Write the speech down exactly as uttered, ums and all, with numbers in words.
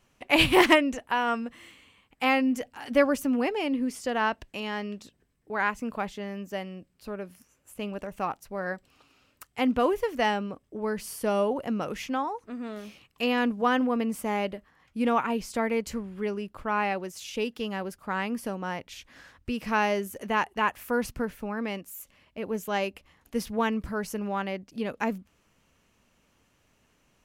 And um, and there were some women who stood up and were asking questions and sort of saying what their thoughts were. And both of them were so emotional. Mm-hmm. And one woman said, you know, I started to really cry. I was shaking. I was crying so much because that, that first performance, it was like this one person wanted, you know, I've